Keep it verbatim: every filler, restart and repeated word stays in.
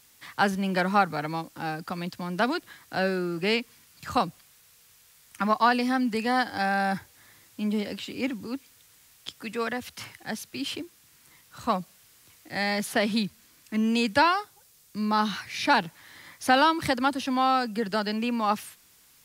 از نینگرهار برام کامنت مانده بود. اوکی خب اما آلی هم دیگه اینجا یک شعر بود که کجا رفت از پیشیم. خب صحیح ندا محشر. سلام خدمت شما گرداننده